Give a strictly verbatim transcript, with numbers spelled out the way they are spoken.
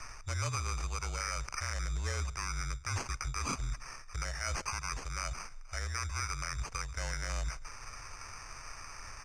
My mother was a little way out of town, and the roads being in a beastly condition, and their house tedious enough, I remained here the night instead of going on.